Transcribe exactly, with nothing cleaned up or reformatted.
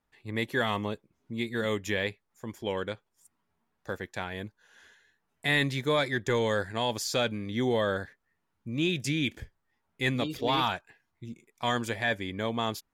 You make your omelet. You get your O J from Florida. Perfect tie-in. And you go out your door, and all of a sudden, you are knee-deep in the Knee plot. Deep. Arms are heavy. No mom's